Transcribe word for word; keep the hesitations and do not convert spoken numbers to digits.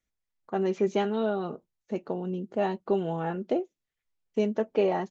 Cuando dices ya no se comunica como antes, siento que has